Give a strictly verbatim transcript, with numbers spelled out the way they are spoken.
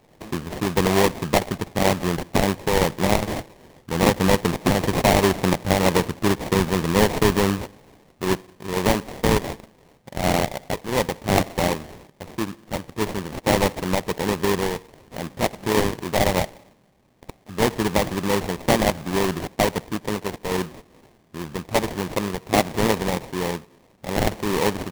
We received an award for Best Technology in Defense for Atlanta. The North American Defense Society from the panel of orthopedic surgeons and neurosurgeons. We, we went first uh, at we had the past of a few competitions and startups and met with Innovator and TechTour. We got a virtual device designation from F D A despite the preclinical stage. We've been publishing in some of the top journals in our field. And lastly, over